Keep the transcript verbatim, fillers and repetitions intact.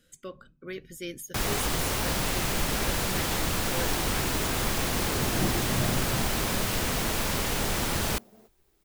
This book represents the first